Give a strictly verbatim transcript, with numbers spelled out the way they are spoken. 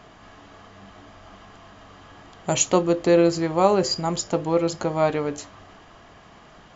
а чтобы ты развивалась нам с тобой разговаривать